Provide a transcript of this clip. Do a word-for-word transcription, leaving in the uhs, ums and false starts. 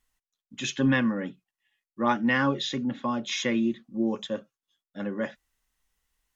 just a memory. Right now it signified shade, water, and a refuge.